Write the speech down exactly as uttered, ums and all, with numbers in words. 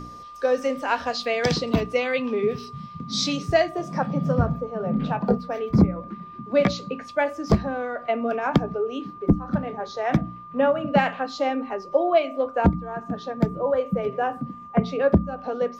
goes into Achashverosh in her daring move. She says this Kapitel of Tehillim, chapter twenty-two, which expresses her emunah, her belief, bitachon in Hashem, knowing that Hashem has always looked after us, Hashem has always saved us, and she opens up her lips